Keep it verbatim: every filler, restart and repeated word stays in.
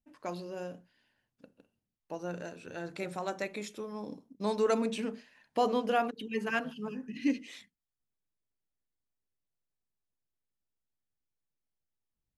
por causa da. Pode, a- a- quem fala até que isto não, não dura muitos. Pode não durar muitos mais anos, não é?